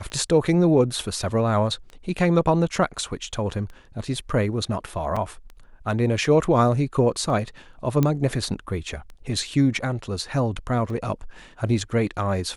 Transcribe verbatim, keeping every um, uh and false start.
After stalking the woods for several hours, he came upon the tracks which told him that his prey was not far off, and in a short while he caught sight of a magnificent creature, his huge antlers held proudly up, and his great eyes